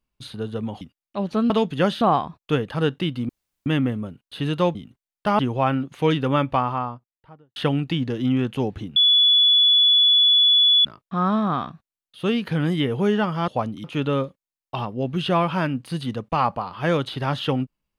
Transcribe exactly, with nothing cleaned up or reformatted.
时的人们哦，真的他都比较喜欢，对他的弟弟妹妹们其实都大家喜欢弗里德曼巴哈他的兄弟的音乐作品啊，所以可能也会让他缓一觉得啊，我必须要和自己的爸爸还有其他兄